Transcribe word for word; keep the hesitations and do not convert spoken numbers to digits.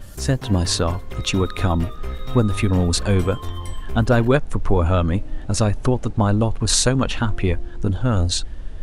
said to myself that she would come when the funeral was over, and I wept for poor Hermie, as I thought that my lot was so much happier than hers.